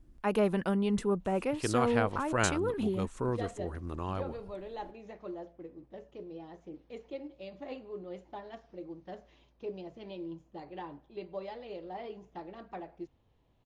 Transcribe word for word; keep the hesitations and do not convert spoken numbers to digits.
I gave an onion to a beggar, he cannot so have a friend I too am that will go further for him than I will. Yo me muero la risa con las preguntas que me hacen. Es que en, en Facebook no están las preguntas que me hacen en Instagram. Les voy a leer la de Instagram para que